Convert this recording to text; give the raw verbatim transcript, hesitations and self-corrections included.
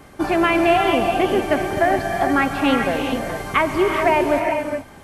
To my maid, this is the first of my chambers. As you tread with